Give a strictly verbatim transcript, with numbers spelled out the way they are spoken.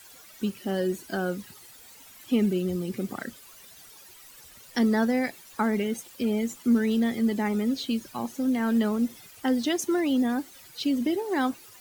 because of him being in Linkin Park. Another artist is Marina in the Diamonds. She's also now known as just Marina. She's been around